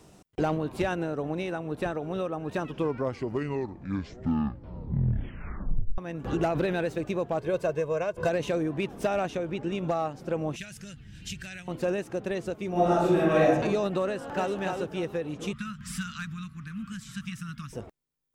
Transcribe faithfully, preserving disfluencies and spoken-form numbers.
La mulți ani României, la mulți ani românilor, la mulți ani tuturor brașovenilor este... La vremea respectivă patrioți adevărați care și-au iubit țara, și-au iubit limba strămoșească și care au înțeles că trebuie să fim o națiune mare. Eu îmi doresc ca lumea să fie fericită, să aibă locuri de muncă și să fie sănătoasă.